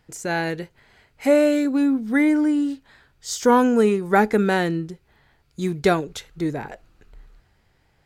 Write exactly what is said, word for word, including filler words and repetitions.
said, hey, we really strongly recommend you don't do that.